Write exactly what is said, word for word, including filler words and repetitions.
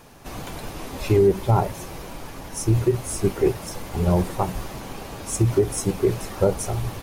She replies, "Secrets, secrets are no fun. Secret, secrets hurt some."